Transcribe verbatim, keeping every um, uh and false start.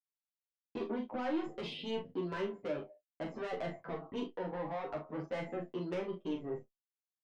It requires a shift in mindset as well as complete overhaul of processes in many cases.